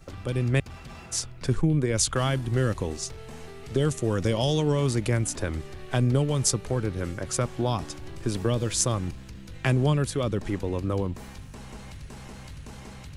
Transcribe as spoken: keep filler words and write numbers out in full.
but in many to whom they ascribed miracles. Therefore they all arose against him, and no one supported him except Lot, his brother's son, and one or two other people of no importance.